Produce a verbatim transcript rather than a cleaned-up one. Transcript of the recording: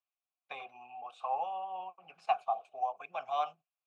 tìm một số những sản phẩm phù hợp với mình hơn.